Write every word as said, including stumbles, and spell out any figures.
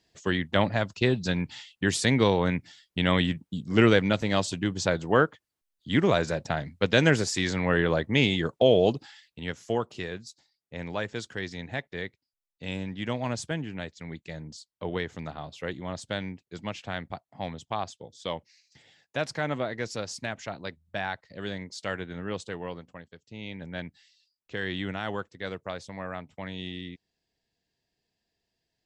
or you don't have kids and you're single and, you know, you, you literally have nothing else to do besides work, utilize that time. But then there's a season where you're like me, you're old and you have four kids and life is crazy and hectic. And you don't want to spend your nights and weekends away from the house, right? You want to spend as much time po- home as possible. So that's kind of, I guess, a snapshot, like back, everything started in the real estate world in twenty fifteen. And then Carrie, you and I worked together probably somewhere around twenty